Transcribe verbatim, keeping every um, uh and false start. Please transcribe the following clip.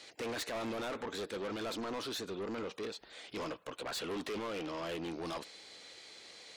tengas que abandonar porque se te duermen las manos y se te duermen los pies. Y bueno, porque vas el último y no hay ninguna opción.